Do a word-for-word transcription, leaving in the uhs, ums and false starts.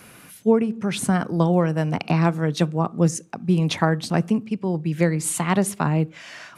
forty percent lower than the average of what was being charged. So I think people will be very satisfied